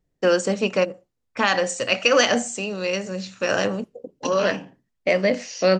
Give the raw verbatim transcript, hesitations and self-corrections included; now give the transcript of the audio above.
Então você fica, cara, será que ela é assim mesmo? Tipo, ela é muito boa. Ela é fã.